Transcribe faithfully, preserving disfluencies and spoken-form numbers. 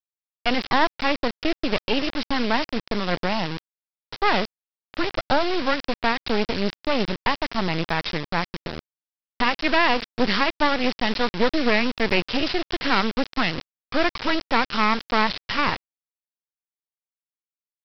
and its ad price of fifty to eighty percent less than similar brands. Plus, Quip only works with factories that use safe and ethical manufacturing practices. Pack your bags with high-quality essentials you'll be wearing for vacations to come with Quince. Go to quince dot com slash pack